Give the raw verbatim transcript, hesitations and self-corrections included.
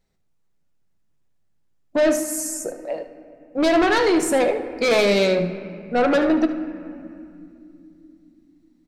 Pues eh, mi hermana dice que normalmente